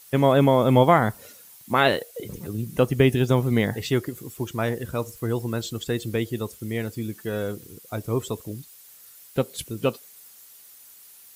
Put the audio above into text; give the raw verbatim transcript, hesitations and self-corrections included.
helemaal, helemaal, helemaal waar. Maar ik denk ook niet dat hij beter is dan Vermeer. Ik zie ook, volgens mij geldt het voor heel veel mensen nog steeds een beetje dat Vermeer natuurlijk uh, uit de hoofdstad komt. Dat, dat,